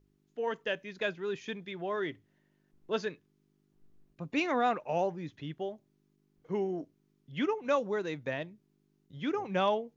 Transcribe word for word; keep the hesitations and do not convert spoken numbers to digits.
forth that these guys really shouldn't be worried. Listen, but being around all these people who you don't know where they've been, you don't know